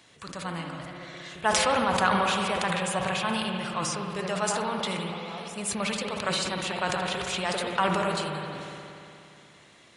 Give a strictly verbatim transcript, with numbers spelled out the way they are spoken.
Platforma ta umożliwia także zapraszanie innych osób, by do Was dołączyli, więc możecie poprosić na przykład Waszych przyjaciół albo rodzinę.